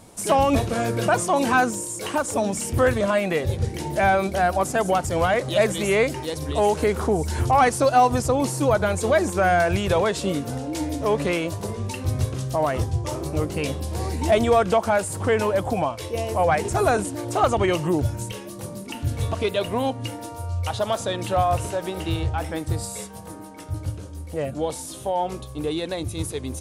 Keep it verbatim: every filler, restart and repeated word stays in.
Song, that song has has some spirit behind it. Um, um Osei Boateng, right? Yes, X D A? Please. Yes, please. Okay, cool. All right, so Elvis Owusu Adansi, where's the leader? Where's she? Okay. All right. Okay. And you are Dorcas Kreno Ekuma. Yes. All right. Tell us, tell us about your group. Okay, the group, Ashama Central Seven Day Adventist, yeah, was formed in the year nineteen seventy.